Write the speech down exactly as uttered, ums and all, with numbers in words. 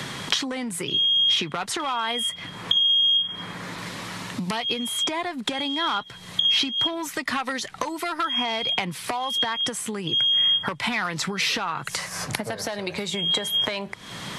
Lindsay. She rubs her eyes, but instead of getting up, she pulls the covers over her head and falls back to sleep. Her parents were shocked. It's upsetting because you just think